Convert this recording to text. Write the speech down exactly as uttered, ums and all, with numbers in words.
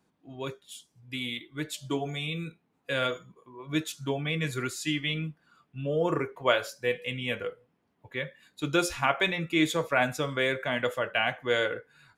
which the which domain uh, which domain is receiving more requests than any other. Okay, so this happen in case of ransomware kind of attack, where